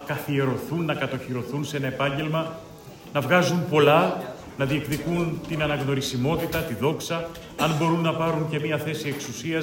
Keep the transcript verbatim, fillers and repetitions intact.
καθιερωθούν, να κατοχυρωθούν σε ένα επάγγελμα, να βγάζουν πολλά, να διεκδικούν την αναγνωρισιμότητα, τη δόξα, αν μπορούν να πάρουν και μία θέση εξουσίας.